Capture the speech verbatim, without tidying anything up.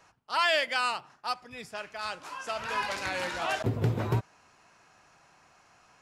आएगा, अपनी सरकार सब लोग बनाएगा।